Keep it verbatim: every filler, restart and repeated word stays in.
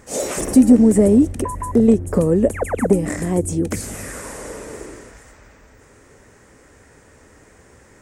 Studio Mosaïque, l'école des radios.